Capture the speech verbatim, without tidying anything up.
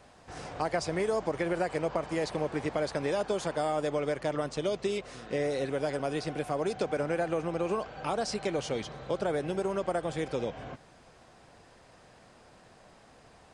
A Casemiro, porque es verdad que no partíais como principales candidatos, acababa de volver Carlo Ancelotti, eh, es verdad que el Madrid siempre es favorito, pero no eran los números uno, ahora sí que lo sois, otra vez, número uno para conseguir todo.